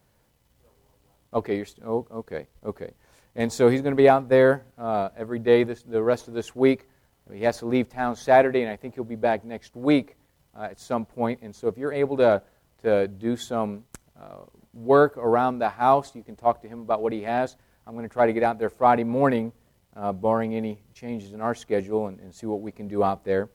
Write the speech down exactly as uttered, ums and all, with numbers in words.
Okay, you're st- oh, okay, okay. And so he's going to be out there uh, every day this, the rest of this week. He has to leave town Saturday, and I think he'll be back next week uh, at some point. And so if you're able to, to do some uh, work around the house, you can talk to him about what he has. I'm going to try to get out there Friday morning, uh, barring any changes in our schedule, and, and see what we can do out there.